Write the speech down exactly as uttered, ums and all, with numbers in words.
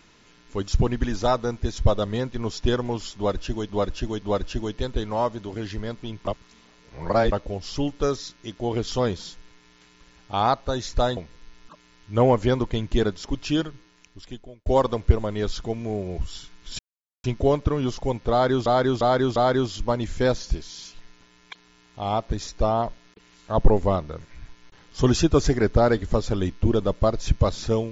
foi disponibilizada antecipadamente nos termos do artigo, do artigo, do artigo oitenta e nove do Regimento Interno para consultas e correções. A ata está em... Não havendo quem queira discutir, os que concordam permaneçam como se encontram e os contrários, áreos, áreos, áreos, manifestem-se. A ata está aprovada. Solicito à secretária que faça a leitura da participação